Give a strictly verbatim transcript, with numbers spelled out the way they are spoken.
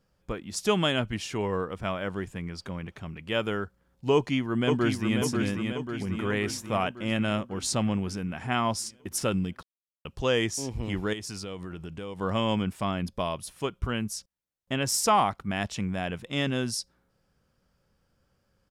but you still might not be sure of how everything is going to come together. Loki remembers Loki the remembers incident remembers when the Grace thought Anna or someone was in the house. It suddenly clicks into place. Mm-hmm. He races over to the Dover home and finds Bob's footprints and a sock matching that of Anna's.